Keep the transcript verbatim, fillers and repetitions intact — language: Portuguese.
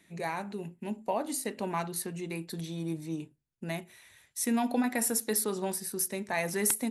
Gado não pode ser tomado o seu direito de ir e vir, né? Senão, como é que essas pessoas vão se sustentar? E às vezes